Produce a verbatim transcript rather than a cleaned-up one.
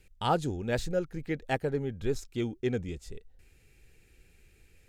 আজও national cricket একাডেমির dress কেউ এনে দিয়েছে